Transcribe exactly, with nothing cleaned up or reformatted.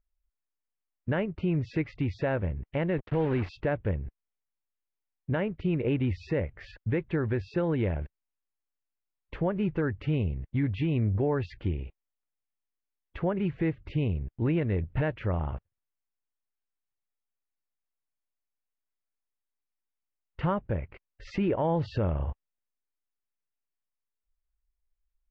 nineteen sixty-seven, Anatoly Stepan. nineteen eighty-six, Viktor Vasilyev. twenty thirteen, Eugene Gorsky. twenty fifteen, Leonid Petrov. Topic. See also: